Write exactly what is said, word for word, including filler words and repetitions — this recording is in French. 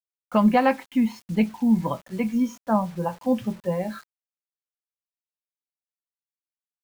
Quand Galactus découvre l'existence de la Contre-Terre,